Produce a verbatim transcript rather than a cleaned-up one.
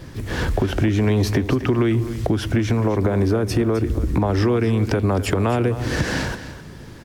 cu sprijinul Institutului, cu sprijinul organizațiilor majore internaționale,